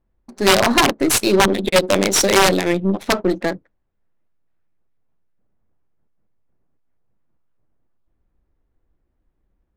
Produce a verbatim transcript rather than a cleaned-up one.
¿Estudiabas artes? Sí, bueno, yo también soy de la misma facultad.